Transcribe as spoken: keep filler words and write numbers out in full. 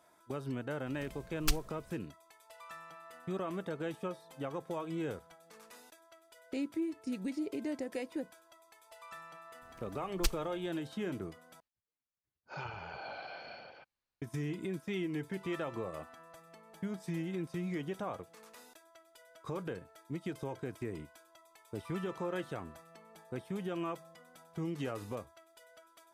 was medara ne ko ken walk up thin yura meta ga chos jaga po year epi ti guji ida ta ka chot ta gang do karo yene chiendo zi insi ni piti dago yu si insi ge jitar kode michi soke tiei ka shuja kora chang ka shuja ngap tung jazba